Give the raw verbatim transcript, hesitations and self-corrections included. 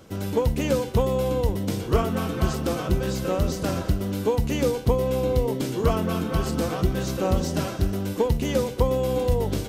Kokioko, run, run, Mister Mister Star. Kokioko, run, run, Mister Mister Star. Kokioko.